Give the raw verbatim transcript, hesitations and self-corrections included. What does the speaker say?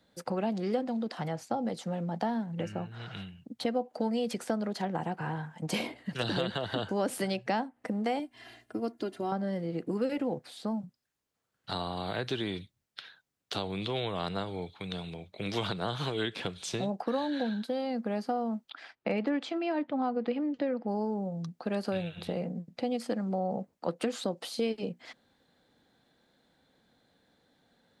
거기를 한 일 년 정도 다녔어, 매 주말마다. 그래서 음, 음. 제법 공이 직선으로 잘 날아가. 이제 부었으니까. 근데 그것도 좋아하는 애들이 의외로 없어. 아, 애들이 다 운동을 안 하고 그냥 뭐 공부를 하나? 왜 이렇게 없지? 어, 그런 건지. 그래서 애들 취미 활동하기도 힘들고, 그래서 음. 이제 테니스를 뭐 어쩔 수 없이